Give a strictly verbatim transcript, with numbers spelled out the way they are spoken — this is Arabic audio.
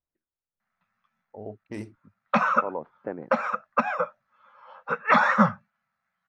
اوكي. خلاص تمام.